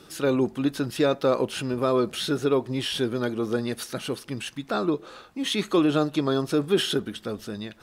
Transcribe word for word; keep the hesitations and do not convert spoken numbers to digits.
Z lub licencjata otrzymywały przez rok niższe wynagrodzenie w Staszowskim Szpitalu niż ich koleżanki mające wyższe wykształcenie.